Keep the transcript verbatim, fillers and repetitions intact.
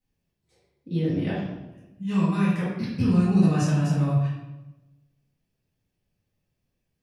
ilmiö. Joo, mä ehkä voin muutaman sanan sanoa